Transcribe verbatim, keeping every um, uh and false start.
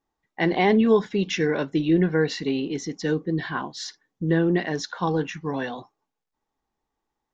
An annual feature of the university is its open house, known as College Royal.